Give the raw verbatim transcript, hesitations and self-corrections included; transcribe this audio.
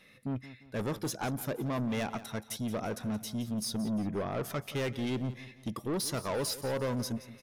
Da wird es einfach immer mehr attraktive Alternativen zum Individualverkehr geben. Die große Herausforderung sind